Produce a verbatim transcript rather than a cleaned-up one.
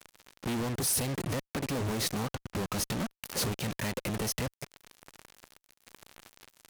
we want to send that particular voice note to a customer, so we can add another step.